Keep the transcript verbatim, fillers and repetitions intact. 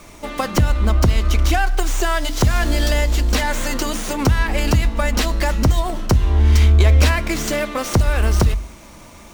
Упадет на плечи, к черту все, ничего не лечит. Я сойду с ума или пойду ко дну. Я, как и все, простой разве